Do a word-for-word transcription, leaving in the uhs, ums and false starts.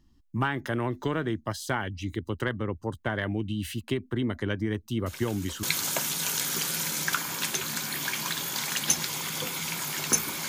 Mancano ancora dei passaggi che potrebbero portare a modifiche prima che la direttiva piombi su...